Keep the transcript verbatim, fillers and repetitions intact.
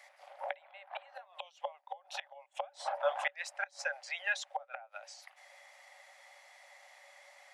Primer pis amb dos balcons i golfes amb finestres senzilles quadrades.